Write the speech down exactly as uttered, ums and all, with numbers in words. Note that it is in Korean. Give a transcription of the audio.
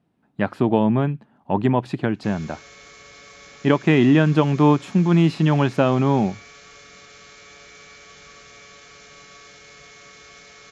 약속어음은 어김없이 결제한다. 이렇게 일 년 정도 충분히 신용을 쌓은 후